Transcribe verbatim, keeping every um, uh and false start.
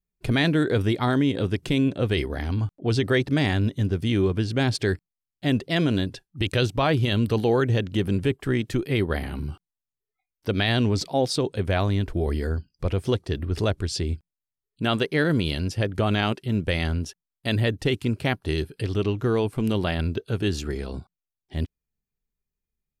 commander of the army of the king of Aram, was a great man in the view of his master, and eminent because by him the Lord had given victory to Aram. The man was also a valiant warrior, but afflicted with leprosy. Now the Arameans had gone out in bands, and had taken captive a little girl from the land of Israel.